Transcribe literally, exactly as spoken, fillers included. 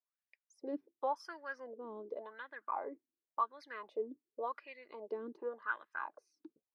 Smith also was involved in another bar, Bubbles Mansion, located in downtown Halifax.